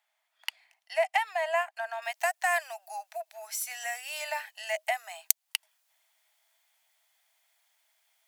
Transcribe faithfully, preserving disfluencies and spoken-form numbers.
Le eme la, nɔnɔmetata nogo bubu si le ɣi la le eme.